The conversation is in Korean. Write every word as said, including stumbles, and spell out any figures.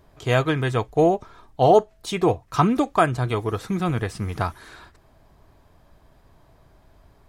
계약을 맺었고 어업 지도 감독관 자격으로 승선을 했습니다.